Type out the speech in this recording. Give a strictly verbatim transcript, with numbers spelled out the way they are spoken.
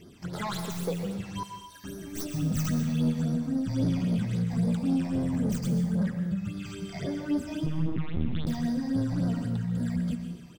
Everything